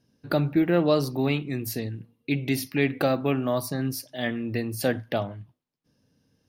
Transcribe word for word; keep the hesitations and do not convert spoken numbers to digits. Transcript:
The computer was going insane. It displayed cardboard nonsense and then shut down.